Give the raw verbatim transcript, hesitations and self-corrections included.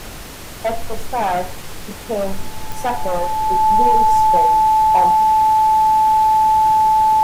At the start, the king suffered with wind strain on